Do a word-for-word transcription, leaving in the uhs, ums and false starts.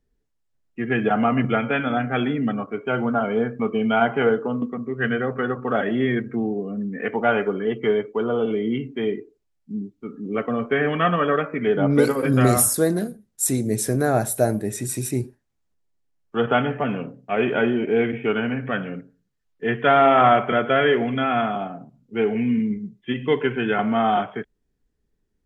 que se llama Mi planta de naranja lima. No sé si alguna vez, no tiene nada que ver con, con tu género, pero por ahí en tu en época de colegio, de escuela la leíste. La conoces, es una novela brasilera, Me, pero me está, suena, sí, me suena bastante, sí, sí, sí. pero está en español. Hay, hay ediciones en español. Esta trata de una, de un chico que se llama